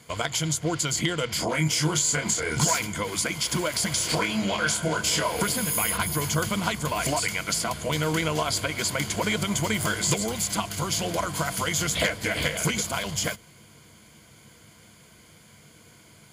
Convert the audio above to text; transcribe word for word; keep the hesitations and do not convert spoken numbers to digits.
of Action Sports is here to drench your senses. Grindco's H two X Extreme Water Sports Show, presented by HydroTurf and Hydrolite. Flooding into South Point Arena, Las Vegas, May twentieth and twenty-first. The world's top personal watercraft racers head-to-head. Freestyle jet.